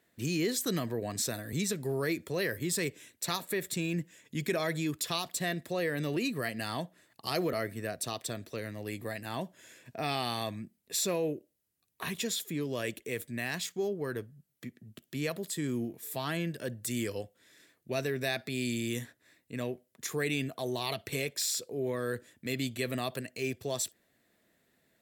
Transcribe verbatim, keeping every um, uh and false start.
He is the number one center. He's a great player. He's a top fifteen, you could argue top ten player in the league right now. I would argue that top ten player in the league right now. Um, so I just feel like if Nashville were to be, be able to find a deal, whether that be, you know, trading a lot of picks or maybe giving up an A plus